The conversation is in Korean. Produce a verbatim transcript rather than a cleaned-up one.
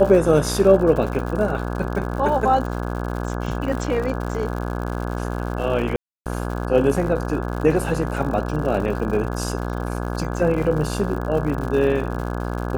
컵에서 시럽으로 바뀌었구나. 어 맞아. 이거 재밌지. 어 이거 전혀 생각 내가 사실 답 맞춘 거 아니야. 근데 시, 직장 이러면 실업인데